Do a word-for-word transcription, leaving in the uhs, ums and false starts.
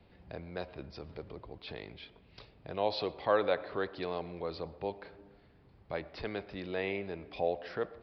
and methods of biblical change. And also part of that curriculum was a book by Timothy Lane and Paul Tripp